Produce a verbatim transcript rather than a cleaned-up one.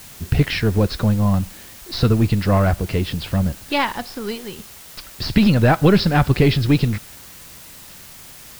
picture of what's going on so that we can draw our applications from it. Yeah, absolutely. Speaking of that, what are some applications we can